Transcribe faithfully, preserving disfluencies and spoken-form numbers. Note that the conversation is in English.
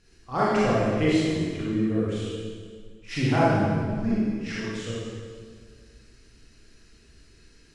I tried hastily to reverse. She had a complete short circuit.